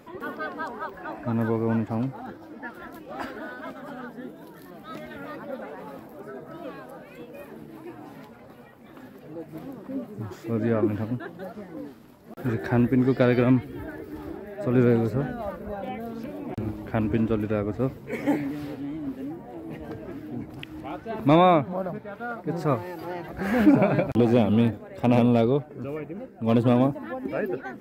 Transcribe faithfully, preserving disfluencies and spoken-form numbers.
खाना पकाउने ठाउँ सजिहाल्ने ठाउँ खानपिनको कार्यक्रम चलिरहेको छ खानपिन चलिरहेको छ मामा के छ ल चाहिँ हामी खाना खान लाग्यो गणेश मामा